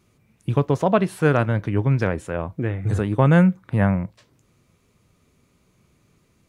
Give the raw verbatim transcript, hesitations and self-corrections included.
이것도 서버리스라는 그 요금제가 있어요. 네. 그래서 이거는 그냥